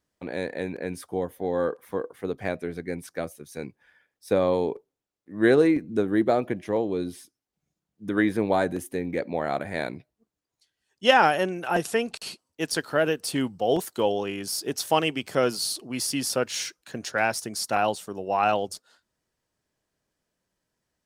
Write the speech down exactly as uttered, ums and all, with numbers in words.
and, and and score for for for the Panthers against Gustafsson. So really, the rebound control was the reason why this didn't get more out of hand. Yeah, and I think it's a credit to both goalies. It's funny because we see such contrasting styles for the Wild.